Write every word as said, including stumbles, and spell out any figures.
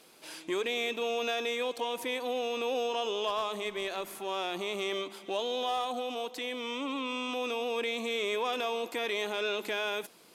يريدون ليطفئوا نور الله بأفواههم والله متم نوره ولو كره الكافرون.